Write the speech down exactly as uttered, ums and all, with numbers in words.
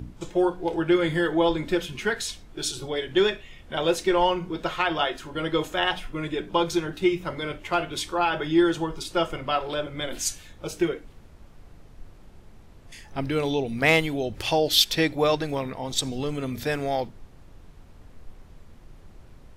Support what we're doing here at Welding Tips and Tricks. This is the way to do it. Now let's get on with the highlights. We're going to go fast. We're going to get bugs in our teeth. I'm going to try to describe a year's worth of stuff in about eleven minutes. Let's do it. I'm doing a little manual pulse TIG welding on, on some aluminum thin wall